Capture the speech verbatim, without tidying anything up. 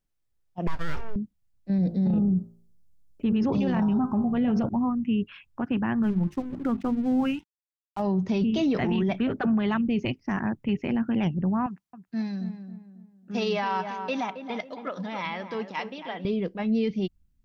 Và đặt lại. Ừ, ừ. Ừ. Thì ví dụ thì như là nếu mà có một cái lều rộng hơn thì có thể ba người ngủ chung cũng được cho vui. Ừ thì, thì cái vụ tại vì lệ... ví dụ tầm mười lăm thì sẽ thì sẽ là hơi lẻ đúng không? Ừ. Ừ. Thì uh, ý là ý là ước lượng thôi à, tôi chả biết là đi được bao nhiêu thì